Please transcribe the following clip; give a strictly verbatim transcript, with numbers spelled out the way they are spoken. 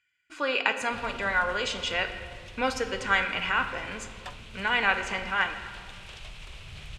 Hopefully, at some point during our relationship, most of the time it happens, nine out of ten times,